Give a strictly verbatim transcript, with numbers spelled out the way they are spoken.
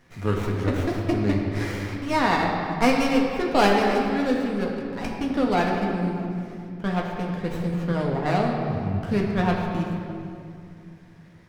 versus to me. Yeah, I mean, it's simple. I mean, it's one of those things that I think a lot of people who've perhaps been Christians for a while could perhaps be